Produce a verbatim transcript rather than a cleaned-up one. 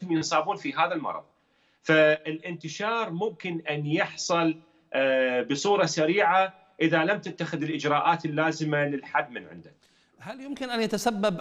ينصابون في هذا المرض. فالانتشار ممكن أن يحصل بصورة سريعة إذا لم تتخذ الإجراءات اللازمة للحد من عنده. هل يمكن أن يتسبب